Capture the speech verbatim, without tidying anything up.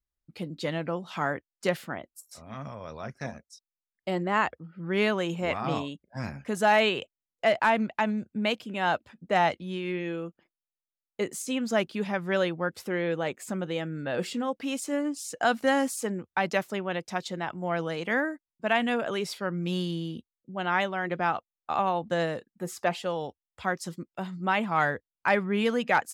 congenital heart difference. Oh, I like that. And that really hit wow. me because I, I, I'm, I'm making up that you, it seems like you have really worked through like some of the emotional pieces of this. And I definitely want to touch on that more later. But I know, at least for me, when I learned about all the, the special parts of, of my heart, I really got